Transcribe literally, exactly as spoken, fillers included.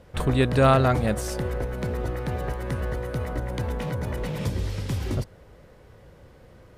Patrouilliert da lang jetzt.